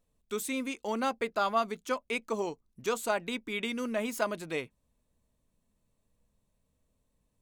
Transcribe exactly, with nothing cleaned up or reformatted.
ਤੁਸੀਂ ਵੀ ਉਹਨਾਂ ਪਿਤਾਵਾਂ ਵਿੱਚੋਂ ਇੱਕ ਹੋ ਜੋ ਸਾਡੀ ਪੀੜ੍ਹੀ ਨੂੰ ਨਹੀਂ ਸਮਝਦੇ।